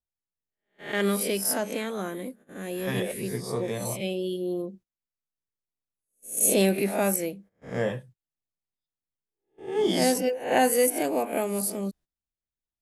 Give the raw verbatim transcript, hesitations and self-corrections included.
A não ser que só tenha lá, né? Aí a é, gente fica sem... sem o que fazer. É. É isso. Às vezes, às vezes tem alguma promoção